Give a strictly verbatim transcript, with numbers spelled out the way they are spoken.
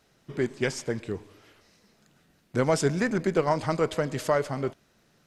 Bit, yes, thank you. There was a little bit around one hundred twenty-five, one hundred